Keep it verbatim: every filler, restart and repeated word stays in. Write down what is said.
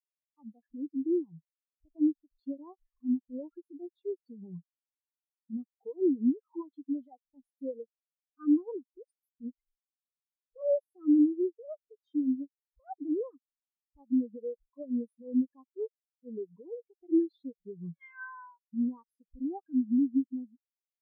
отдохнуть днем, потому что вчера она плохо себя чувствовала. Но Колли не хочет лежать в постели, а мама пусть спит. Ну и сами нужно сделать печенье, правда, я? Подмигивает Колли своему коту и легонько тормошит его. Мяв с упреком глядит на